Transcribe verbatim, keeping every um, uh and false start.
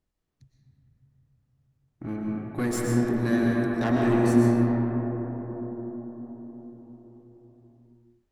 آه، كويس الحمد لله. انت عامل ايه يا يوسف؟